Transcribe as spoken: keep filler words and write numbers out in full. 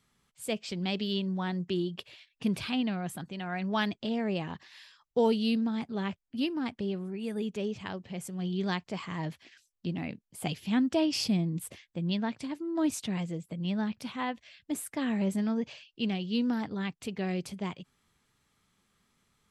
section, maybe in one big container or something, or in one area. Or you might like, you might be a really detailed person where you like to have, you know, say foundations, then you like to have moisturizers, then you like to have mascaras and all the, you know, you might like to go to that